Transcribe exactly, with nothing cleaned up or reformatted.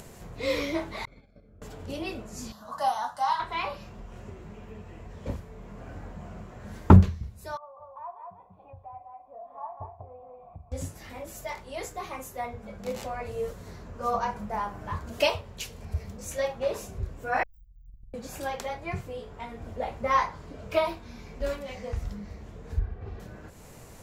Ini oke oke oke. So I want you guys to help me just handstand, use the handstand before you go at the back. Okay, just like this. First, you just like that your feet and like that. Okay, doing like this.